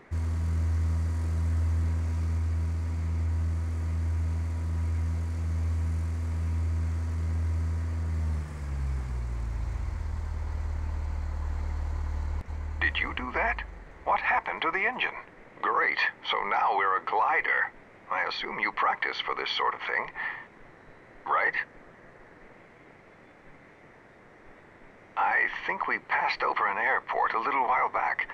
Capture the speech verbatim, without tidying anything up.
Did you do that? What happened to the engine? Great, so now we're a glider. I assume you practice for this sort of thing, right? I think we passed over an airport a little while back.